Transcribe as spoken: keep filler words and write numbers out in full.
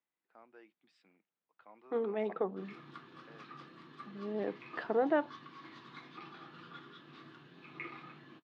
Kanada'ya gitmişsin. Kanada'da Hı, Vancouver. Evet. Ee, Kanada